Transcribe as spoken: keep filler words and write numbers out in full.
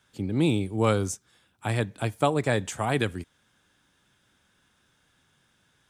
to me was I had I felt like I had tried everything.